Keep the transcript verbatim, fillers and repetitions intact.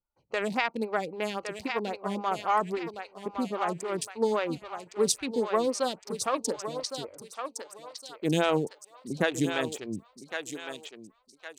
that are happening right now to people like Ahmaud Arbery, to people like George Floyd, which people rose up to protest last year. You know, because you mentioned, because you mentioned, because